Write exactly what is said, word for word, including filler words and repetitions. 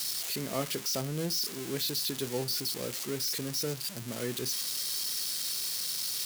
King Artaxaminus wishes to divorce his wife Griskinissa and marry Dis